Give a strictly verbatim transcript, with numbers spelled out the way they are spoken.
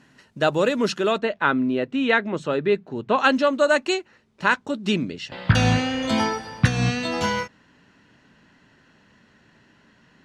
درباره مشکلات امنیتی یک مصاحبه کوتاه انجام داده که تقدیم میشه.